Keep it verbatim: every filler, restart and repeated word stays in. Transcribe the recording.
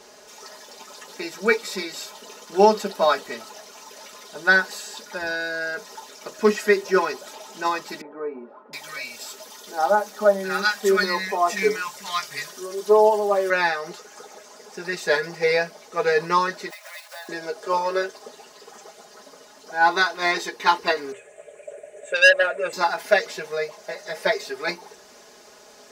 is Wickes' water piping, and that's uh, a push fit joint, ninety degrees. degrees. Now that twenty mil piping runs all the way around to this end here. Got a ninety degree bend in the corner. Now that there's a cap end. So then that does that effectively, effectively.